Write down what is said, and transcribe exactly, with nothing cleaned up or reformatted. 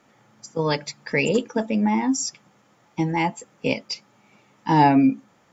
Select Create Clipping Mask, and that's it. Um,